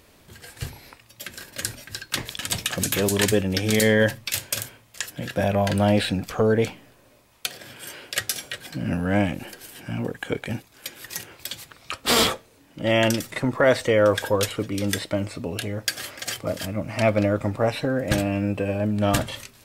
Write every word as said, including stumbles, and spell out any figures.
Probably get a little bit in here. Make that all nice and pretty. Alright, now we're cooking. And compressed air, of course, would be indispensable here. But I don't have an air compressor, and uh, I'm not